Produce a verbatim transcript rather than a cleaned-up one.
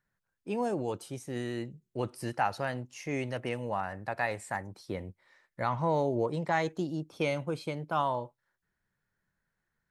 因为我其实我只打算去那边玩大概三天，然后我应该第一天会先到